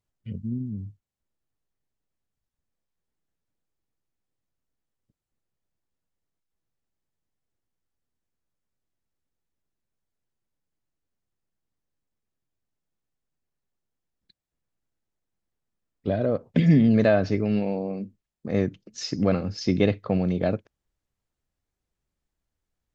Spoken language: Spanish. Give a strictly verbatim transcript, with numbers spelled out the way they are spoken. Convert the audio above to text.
Mm. Claro, mira, así como, eh, si- bueno, si quieres comunicar